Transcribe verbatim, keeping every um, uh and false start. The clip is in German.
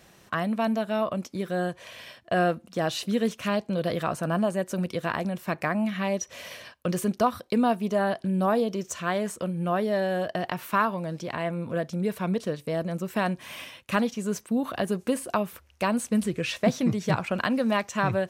Einwanderer und ihre äh, ja, Schwierigkeiten oder ihre Auseinandersetzung mit ihrer eigenen Vergangenheit. Und es sind doch immer wieder neue Details und neue äh, Erfahrungen, die einem oder die mir vermittelt werden. Insofern kann ich dieses Buch also bis auf ganz winzige Schwächen, die ich ja auch schon angemerkt habe,